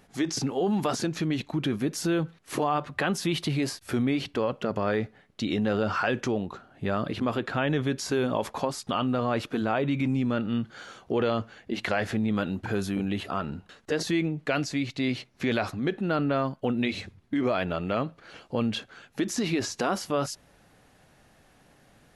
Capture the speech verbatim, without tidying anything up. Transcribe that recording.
Witzen um. Was sind für mich gute Witze? Vorab, ganz wichtig ist für mich dort dabei die innere Haltung. Ja, ich mache keine Witze auf Kosten anderer, ich beleidige niemanden oder ich greife niemanden persönlich an. Deswegen ganz wichtig, wir lachen miteinander und nicht übereinander. Und witzig ist das, was